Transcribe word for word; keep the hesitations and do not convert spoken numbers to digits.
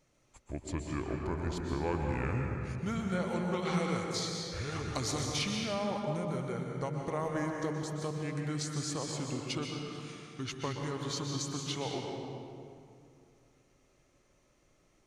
V podstatě operní zpěvák je? Ne, ne, on byl herec. A začínal, ne, ne, ne, tam právě, tam, tam někde jste se asi dočet špatně a to jsem nestačila o...